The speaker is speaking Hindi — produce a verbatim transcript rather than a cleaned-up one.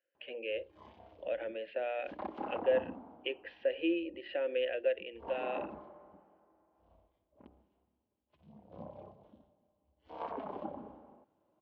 रखेंगे और हमेशा अगर एक सही दिशा में अगर इनका